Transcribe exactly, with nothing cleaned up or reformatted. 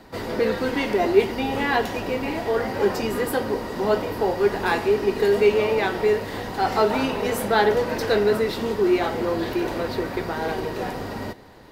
बिल्कुल भी वैलिड नहीं है आरती के लिए, और चीज़ें सब बहुत ही फॉरवर्ड आगे निकल गई हैं, या फिर अभी इस बारे में कुछ कन्वर्सेशन हुई आप लोगों की शो के बाहर आने का?